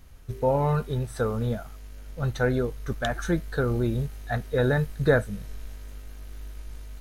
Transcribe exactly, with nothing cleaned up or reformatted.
Born in Sarnia, Ontario to Patrick Kerwin and Ellen Gavin.